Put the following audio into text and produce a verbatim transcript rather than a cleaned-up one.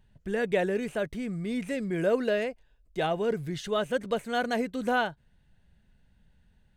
आपल्या गॅलरीसाठी मी जे मिळवलंय त्यावर विश्वासच बसणार नाही तुझा!